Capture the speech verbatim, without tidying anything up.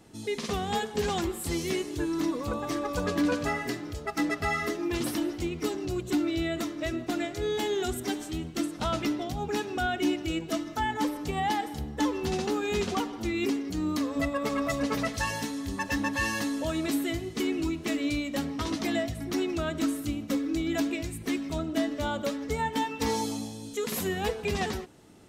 Mi patroncito, me sentí con mucho miedo en ponerle los cachitos a mi pobre maridito, pero es que está muy guapito. Hoy me sentí muy querida, aunque él es muy mayorcito. Mira que este condenado tiene muchos secretos.